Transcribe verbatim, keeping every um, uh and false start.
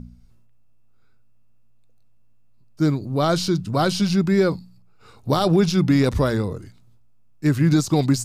then why should why should you be a why would you be a priority if you're just gonna be